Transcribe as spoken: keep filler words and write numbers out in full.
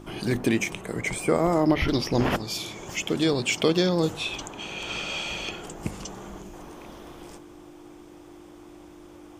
электрички, короче, все, а машина сломалась. Что делать, что делать?